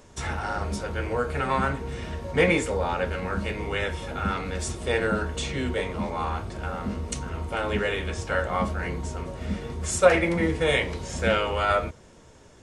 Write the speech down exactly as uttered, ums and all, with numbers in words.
Um, so I've been working on minis a lot. I've been working with um, this thinner tubing a lot. Um, I'm finally ready to start offering some exciting new things. So. Um,